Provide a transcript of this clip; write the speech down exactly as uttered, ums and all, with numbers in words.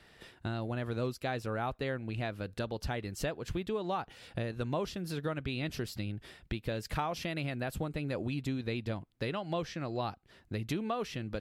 uh, whenever those guys are out there and we have a double tight end set, which we do a lot. Uh, the motions are going to be interesting because Kyle Shanahan, that's one thing that we do, they don't. They don't motion a lot. They do motion, but